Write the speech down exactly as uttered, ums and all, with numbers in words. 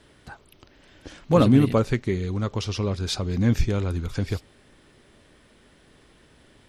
Bueno, a mí me parece que una cosa son las desavenencias, las divergencias